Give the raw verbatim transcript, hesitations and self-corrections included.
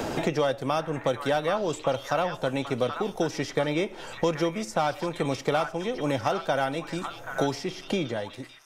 कि जो एतमाद उन पर किया गया वो उस पर खरा उतरने की भरपूर कोशिश करेंगे और जो भी साथियों के मुश्किलात होंगे उन्हें हल कराने की कोशिश की जाएगी।